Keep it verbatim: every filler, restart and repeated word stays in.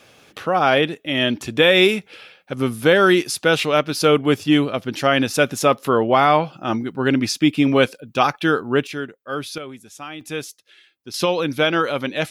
Pride, and today I have a very special episode with you. I've been trying to set this up for a while. Um, we're going to be speaking with Doctor Richard Urso. He's a scientist, the sole inventor of an F